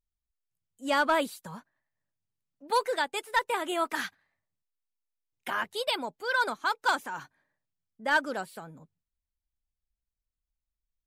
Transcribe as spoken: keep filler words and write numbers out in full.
やばい人？僕が手伝ってあげようか。ガキでもプロのハッカーさ。ダグラスさんの